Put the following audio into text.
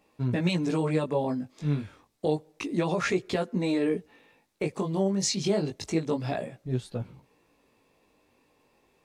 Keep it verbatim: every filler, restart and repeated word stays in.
mm. med minderåriga barn. Mm. Och jag har skickat ner ekonomisk hjälp till de här. Just det.